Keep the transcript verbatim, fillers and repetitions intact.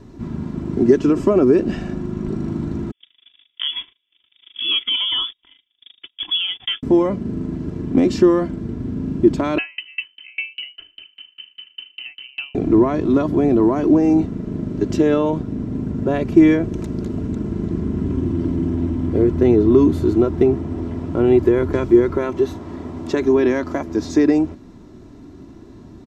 and get to the front of it. Four, make sure you're tied the right, left wing and the right wing, the tail back here. Everything is loose. There's nothing underneath the aircraft. The aircraft, just check the way the aircraft is sitting.